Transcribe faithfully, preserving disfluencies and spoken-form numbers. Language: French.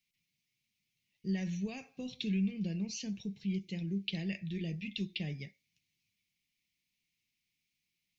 La voie porte le nom d'un ancien propriétaire local de la butte aux Cailles.